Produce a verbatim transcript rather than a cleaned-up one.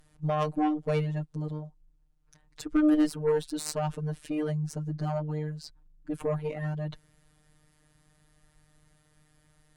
Magua waited a little, to permit his words to soften the feelings of the Delawares, before he added,